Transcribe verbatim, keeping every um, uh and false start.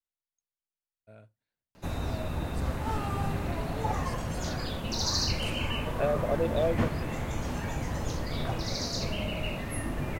Um, I mean, I